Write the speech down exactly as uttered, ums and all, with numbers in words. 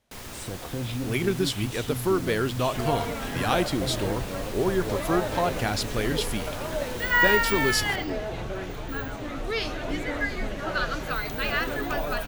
Later this week at the fur bears dot com, the iTunes Store, or your preferred podcast player's feed. Thanks for listening. Wait, is it for your... Hold on, I'm sorry. I asked her one question.